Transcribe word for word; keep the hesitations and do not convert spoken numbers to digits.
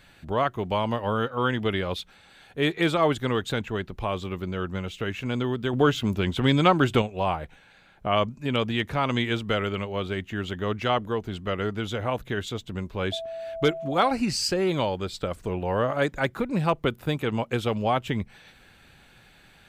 Barack Obama or, or anybody else is always going to accentuate the positive in their administration, and there were, there were some things. I mean, the numbers don't lie. Uh, you know, the economy is better than it was eight years ago. Job growth is better. There's a healthcare system in place. But while he's saying all this stuff, though, Laura, I, I couldn't help but think as I'm watching